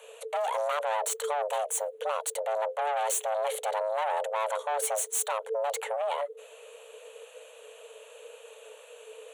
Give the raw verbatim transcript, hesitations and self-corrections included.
Two elaborate tall gates of plot to be laboriously lifted and lowered while the horses stop mid-career.